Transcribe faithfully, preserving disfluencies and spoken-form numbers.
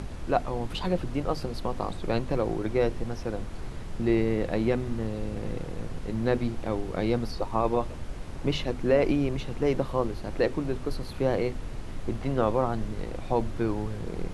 لا، هو مفيش حاجة في الدين أصلا اسمها تعصب. يعني أنت لو رجعت مثلا لأيام آه، النبي أو أيام الصحابة، مش هتلاقي مش هتلاقي ده خالص. هتلاقي كل القصص فيها إيه؟ الدين عبارة عن حب